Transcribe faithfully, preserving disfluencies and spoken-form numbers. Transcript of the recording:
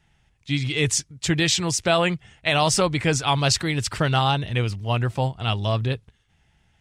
It's traditional spelling, and also because on my screen it's Cronon, and it was wonderful, and I loved it.